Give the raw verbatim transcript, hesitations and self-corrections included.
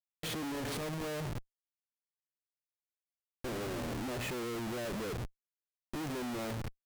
somewhere. I'm not sure where he's at, but he's in there.